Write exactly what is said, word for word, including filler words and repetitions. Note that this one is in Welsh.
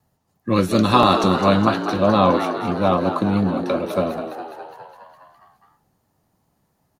Roedd fy nhad yn rhoi macrel nawr i ddal y cwningod ar y fferm.